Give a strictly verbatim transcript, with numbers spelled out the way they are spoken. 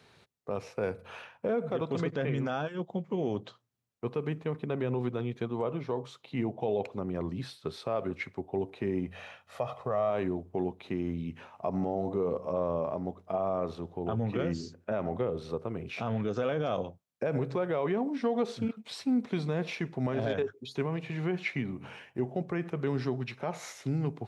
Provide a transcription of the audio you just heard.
Tá certo. É, cara, eu Depois que também eu tenho. terminar, eu compro outro. Eu também tenho aqui na minha nuvem da Nintendo vários jogos que eu coloco na minha lista, sabe? Eu, tipo, eu coloquei Far Cry, eu coloquei Among, uh, Among Us, eu Among coloquei. Us? É, Among Us, exatamente. Among Us é legal. É muito legal. E é um jogo assim simples, né? Tipo, mas é É. extremamente divertido. Eu comprei também um jogo de cassino por